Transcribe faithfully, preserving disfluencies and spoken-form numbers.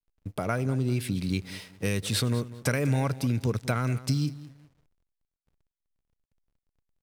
Imparare i nomi dei figli. Eh, ci sono tre morti importanti